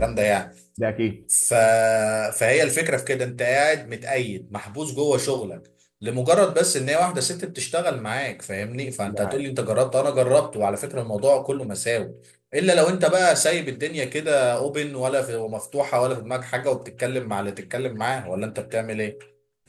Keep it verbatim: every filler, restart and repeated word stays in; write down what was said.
الكلام ده يعني. ده اكيد. ف... فهي الفكره في كده، انت قاعد متقيد محبوس جوه شغلك لمجرد بس ان هي واحده ست بتشتغل معاك، فاهمني؟ فانت ده هتقول لي حقيقي. انت جربت، انا جربت، وعلى فكره الموضوع كله مساوي. الا لو انت بقى سايب الدنيا كده اوبن، ولا في ومفتوحه، ولا في دماغك حاجه، وبتتكلم مع اللي تتكلم معاه، ولا انت بتعمل ايه؟